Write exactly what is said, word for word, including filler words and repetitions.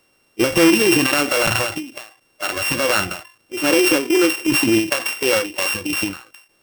La teoria general de la relativitat, per la seva banda, ofereix algunes possibilitats teòriques addicionals.